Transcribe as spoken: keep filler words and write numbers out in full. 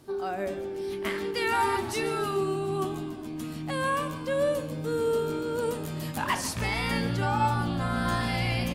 And there I do, I do, I spend all